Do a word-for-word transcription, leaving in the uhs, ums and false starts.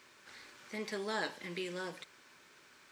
than to love and be loved.